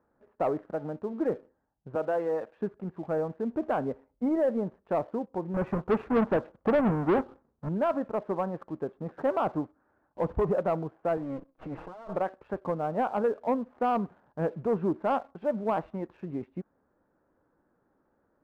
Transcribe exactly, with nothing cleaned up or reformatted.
stałych fragmentów gry. Zadaję wszystkim słuchającym pytanie, ile więc czasu powinno się poświęcać treningu na wypracowanie skutecznych schematów? Odpowiada mu z sali cisza, brak przekonania, ale on sam dorzuca, że właśnie trzydzieści